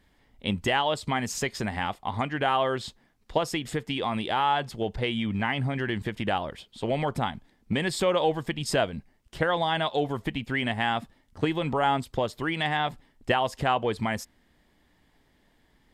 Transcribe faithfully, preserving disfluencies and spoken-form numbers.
In Dallas, minus six and a half. one hundred dollars plus eight fifty on the odds will pay you nine hundred fifty dollars. So one more time. Minnesota over fifty-seven. Carolina over fifty-three and a half. Cleveland Browns plus three and a half. Dallas Cowboys minus